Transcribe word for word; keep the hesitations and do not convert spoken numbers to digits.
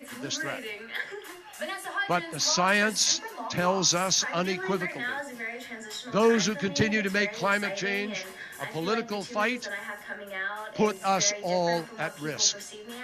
this threat. But the science tells us unequivocally, those who continue to make climate change a political fight put us all at risk.